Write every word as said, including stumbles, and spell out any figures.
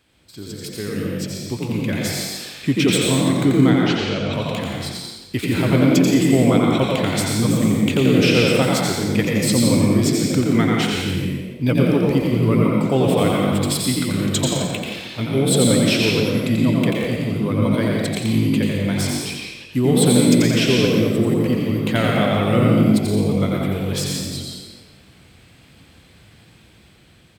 As experienced booking guests who just aren't a good match for their podcast. If you have an interview format podcast, nothing will kill your show faster than getting someone who isn't a good match for you. Never book people who are not qualified enough to speak on your topic, and also make sure that you do not get people who are not able to communicate your message. You also need to make sure that you avoid people who care about their own needs more than that of your listeners.